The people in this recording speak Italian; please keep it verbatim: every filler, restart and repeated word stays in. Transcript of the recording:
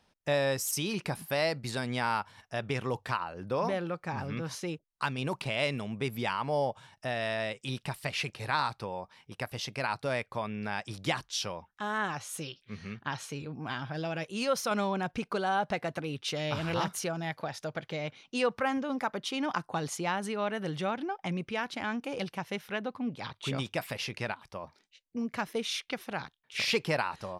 Eh, sì, il caffè bisogna eh, berlo caldo. Berlo caldo, mm-hmm. sì. A meno che non beviamo eh, il caffè shakerato. Il caffè shakerato è con il ghiaccio. Ah sì, mm-hmm. ah sì. Allora io sono una piccola peccatrice uh-huh. in relazione a questo, perché io prendo un cappuccino a qualsiasi ora del giorno e mi piace anche il caffè freddo con ghiaccio. Quindi il caffè shakerato. Un caffè shakerato. Shakerato.